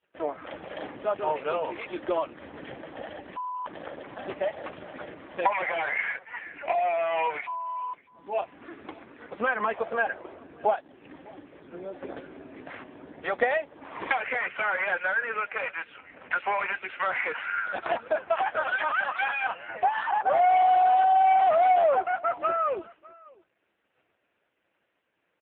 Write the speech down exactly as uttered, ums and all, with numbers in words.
Oh no. He's just gone. Okay. Oh my gosh. Oh. What? What's the matter, Mike? What's the matter? What? You okay? Okay, sorry, yeah, no, everything's okay. Just, just what we just experienced.